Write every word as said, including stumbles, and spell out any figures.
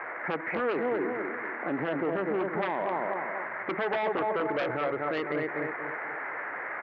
for purity and simplicity of Paul. The Pope also spoke about how the saintly